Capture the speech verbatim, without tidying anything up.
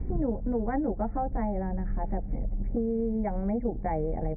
หนูหนูว่าหนูก็เข้าใจแล้วนะคะแต่พี่ยังไม่ถูกใจอะไร